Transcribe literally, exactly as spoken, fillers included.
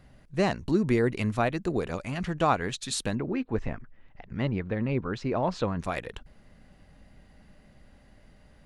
Then Bluebeard invited the widow and her daughters to spend a week with him, and many of their neighbors he also invited.